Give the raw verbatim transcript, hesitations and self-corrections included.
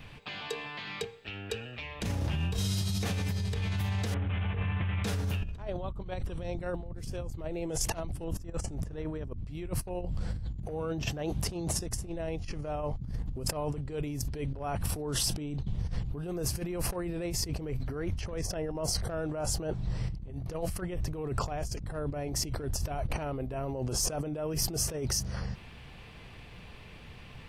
Hi, and welcome back to Vanguard Motor Sales. My name is Tom Fulcios, and today we have a beautiful orange nineteen sixty-nine Chevelle with all the goodies, big block, four speed. We're doing this video for you today so you can make a great choice on your muscle car investment. And don't forget to go to classic car buying secrets dot com and download the seven Deadliest Mistakes.